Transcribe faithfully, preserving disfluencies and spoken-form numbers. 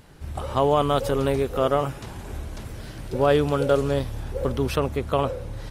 हवा न चलने के कारण वायुमंडल में प्रदूषण के कण